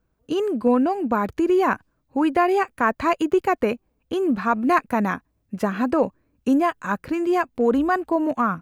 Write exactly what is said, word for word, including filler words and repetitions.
ᱤᱧ ᱜᱚᱱᱚᱝ ᱵᱟᱹᱲᱛᱤ ᱨᱮᱭᱟᱜ ᱦᱩᱭᱫᱟᱲᱮᱭᱟᱜ ᱠᱟᱛᱷᱟ ᱤᱫᱤ ᱠᱟᱛᱮ ᱤᱧ ᱵᱷᱟᱵᱽᱱᱟᱜ ᱠᱟᱱᱟ ᱡᱟᱦᱟᱸ ᱫᱚ ᱤᱧᱟᱹᱜ ᱟᱹᱠᱷᱨᱤᱧ ᱨᱮᱭᱟᱜ ᱯᱚᱨᱤᱢᱟᱱ ᱠᱚᱢᱚᱜᱼᱟ ᱾